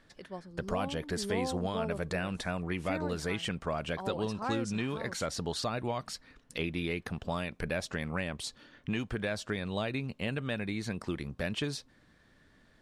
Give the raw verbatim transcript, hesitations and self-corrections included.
The project is phase one of a downtown revitalization project that will include new accessible sidewalks, A D A-compliant pedestrian ramps, new pedestrian lighting, and amenities including benches,